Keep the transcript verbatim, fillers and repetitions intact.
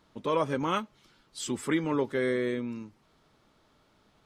Como todas las demás, sufrimos lo que